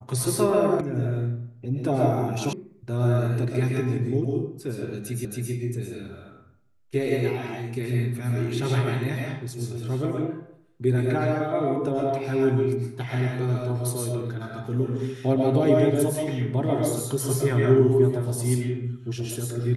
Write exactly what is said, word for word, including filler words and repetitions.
قصتها إن أنت شخص ده أنت رجعت من الموت، آه، تيجي تيجي ت- كائن عاي- كائن فاهم شبه إله اسمه ذا ترافلر، بيرجعك بقى وأنت بقى بتحاول تحارب بقى الدارك سايد والكلام ده كله. هو الموضوع يبان سطحي من بره، بس القصة فيها لور وفيها تفاصيل وشخصيات كتير